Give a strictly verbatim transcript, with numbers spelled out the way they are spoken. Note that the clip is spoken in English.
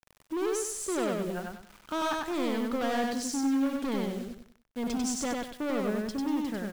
Miss Sylvia, I am glad to see you again." And he stepped forward to meet her.